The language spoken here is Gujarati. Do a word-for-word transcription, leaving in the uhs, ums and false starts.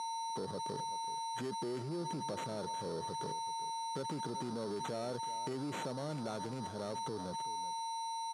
હતો, જે પેઢીઓથી પસાર થયો હતો. પ્રતિકૃતિનો વિચાર એવી સમાન લાગણી ધરાવતો નથી.